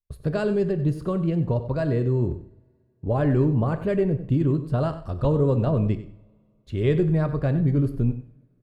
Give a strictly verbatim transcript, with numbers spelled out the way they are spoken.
పుస్తకాల మీద డిస్కౌంట్ ఏం గొప్పగా లేదు. వాళ్ళు మాట్లాడిన తీరు చాలా అగౌరవంగా ఉంది, చేదు జ్ఞాపకాన్ని మిగులుస్తుంది.